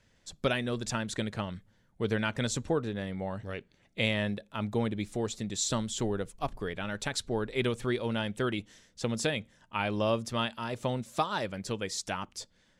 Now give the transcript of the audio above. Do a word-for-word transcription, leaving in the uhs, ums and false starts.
but I know the time's going to come where they're not going to support it anymore. Right. And I'm going to be forced into some sort of upgrade. On our text board, eight oh three oh nine three oh, someone's saying, I loved my iPhone five until they stopped